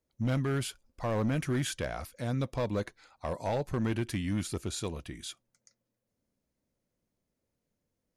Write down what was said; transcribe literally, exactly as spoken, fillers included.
Members, parliamentary staff, and the public are all permitted to use the facilities.